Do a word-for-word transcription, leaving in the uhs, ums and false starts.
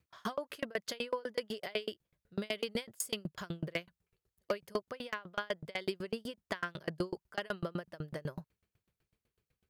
ꯍꯧꯈꯤꯕ ꯆꯌꯣꯜꯗꯒꯤ ꯑꯩ ꯃꯦꯔꯤꯅꯦꯠꯁꯤꯡ ꯐꯪꯗ꯭ꯔꯦ, ꯑꯣꯏꯊꯣꯛꯄ ꯌꯥꯕ ꯗꯦꯂꯤꯕꯔꯤꯒꯤ ꯇꯥꯡ ꯑꯗꯨ ꯀꯔꯝꯕ ꯃꯇꯝꯗꯅꯣ?